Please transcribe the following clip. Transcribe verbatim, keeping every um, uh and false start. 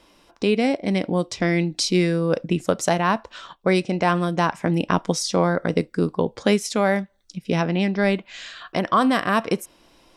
update it and it will turn to the Flipside app, or you can download that from the Apple Store or the Google Play Store if you have an Android. And on that app, it's